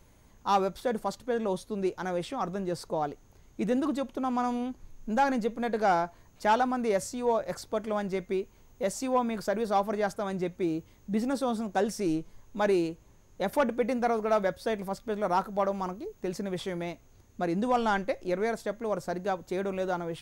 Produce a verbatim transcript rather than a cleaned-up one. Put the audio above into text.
ఆ website first పేజ్లో వస్తుంది అనే విషయం అర్థం చేసుకోవాలి. ఇది ఎందుకు చెప్తున్నాం మనం? ఇందాక నేను చెప్పినట్టుగా చాలామంది ఎస్ఈఓ ఎక్స్పర్ట్లు అని చెప్పి ఎస్ఈఓ మీకు సర్వీస్ ఆఫర్ చేస్తామని చెప్పి బిజినెస్ ఓనర్స్ని కలిసి మరి ఎఫర్ట్ పెట్టిన తర్వాత కూడా వెబ్సైట్లు ఫస్ట్ పేజ్లో రాకపోవడం మనకి తెలిసిన విషయమే. మరి ఎందువల్ల అంటే ఇరవై ఆరు స్టెప్లు వారు సరిగ్గా చేయడం లేదు అన్న విషయం